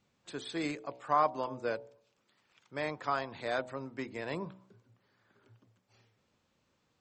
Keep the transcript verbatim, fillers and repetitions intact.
to see a problem that mankind had from the beginning.